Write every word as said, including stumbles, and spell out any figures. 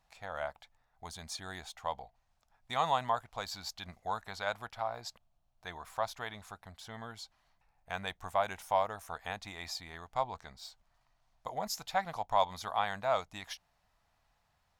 CARE Act, was in serious trouble. The online marketplaces didn't work as advertised, they were frustrating for consumers, and they provided fodder for anti-A C A Republicans. But once the technical problems are ironed out, the ex-